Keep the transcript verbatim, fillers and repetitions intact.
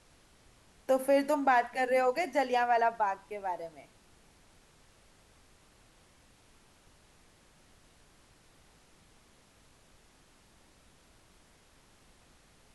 तो फिर तुम बात कर रहे होगे जलियांवाला बाग के बारे में।